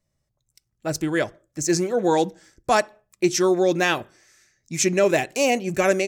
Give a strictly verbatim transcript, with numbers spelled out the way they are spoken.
Let's be real. This isn't your world, but it's your world now. You should know that. And you've got to make